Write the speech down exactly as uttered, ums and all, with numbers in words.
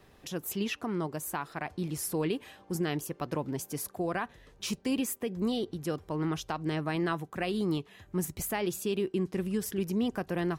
Слишком много сахара или соли. Узнаем все подробности скоро. четыреста дней идет полномасштабная война в Украине. Мы записали серию интервью с людьми, которые